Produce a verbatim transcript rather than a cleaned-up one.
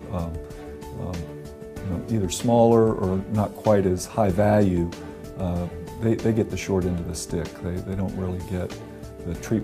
um, um, you know, either smaller or not quite as high value, uh, they, they get the short end of the stick. They, they don't really get the treatment